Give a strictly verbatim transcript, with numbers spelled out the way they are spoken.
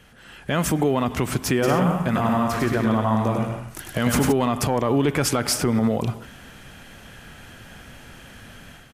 En får gåvan att profetera, en annan att skilja mellan andar. En får gåvan att tala olika slags tungomål.